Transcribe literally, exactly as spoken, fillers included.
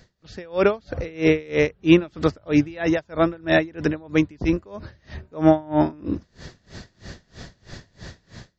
doce oros, eh, y nosotros hoy día ya cerrando el medallero tenemos veinticinco, como